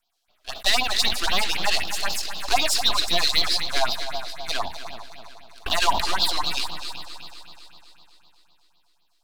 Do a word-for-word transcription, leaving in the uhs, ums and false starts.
And bang a chick for ninety minutes, that's, I guess feel like dedication because, you know, I don't personally